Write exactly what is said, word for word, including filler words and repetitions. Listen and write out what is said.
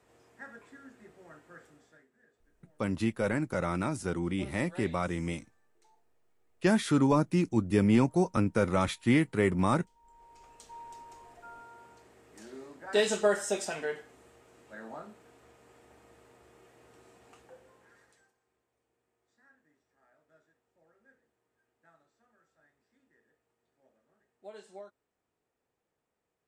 पंजीकरण कराना जरूरी है के बारे में। क्या शुरुआती उद्यमियों को अंतर्राष्ट्रीय trademark? Days of birth six hundred. Player one. What is work?